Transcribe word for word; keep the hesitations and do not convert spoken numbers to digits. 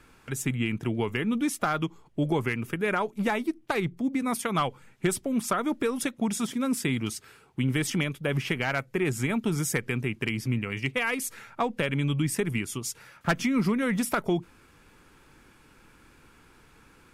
Parceria entre o governo do estado, o governo federal e a Itaipu Binacional, responsável pelos recursos financeiros. O investimento deve chegar a trezentos e setenta e três milhões de reais ao término dos serviços. Ratinho Júnior destacou